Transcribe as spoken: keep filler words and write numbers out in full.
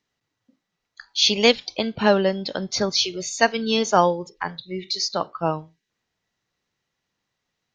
She lived in Poland until she was seven years old and moved to Stockholm.